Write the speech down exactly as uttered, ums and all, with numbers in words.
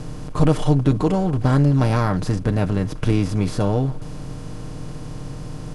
Could have hugged the good old man in my arms, his benevolence pleased me so.